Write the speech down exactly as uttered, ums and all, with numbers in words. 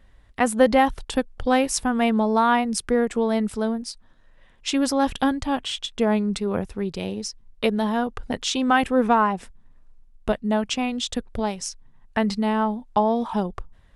As the death took place from a malign spiritual influence, she was left untouched during two or three days, in the hope that she might revive. But no change took place, and now all hope